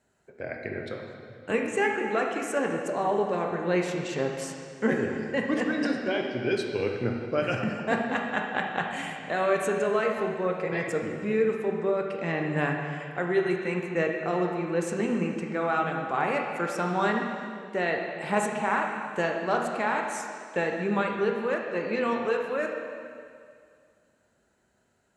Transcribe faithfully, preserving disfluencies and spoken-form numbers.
back and it's over. Exactly, like you said, it's all about relationships. It is. Which brings us back to this book. No, but uh, Oh, it's a delightful book, and it's a thank you. beautiful book, and uh, I really think that all of you listening need to go out and buy it for someone that has a cat, that loves cats, that you might live with, that you don't live with.